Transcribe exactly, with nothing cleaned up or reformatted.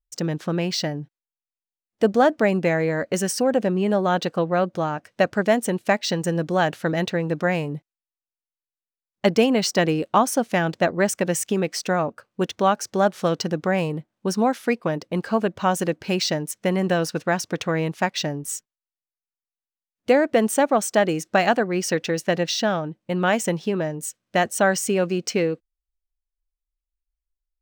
system inflammation. The blood-brain barrier is a sort of immunological roadblock that prevents infections in the blood from entering the brain. A Danish study also found that risk of ischemic stroke, which blocks blood flow to the brain, was more frequent in COVID-positive patients than in those with respiratory infections. There have been several studies by other researchers that have shown, in mice and humans, that SARS-C o V two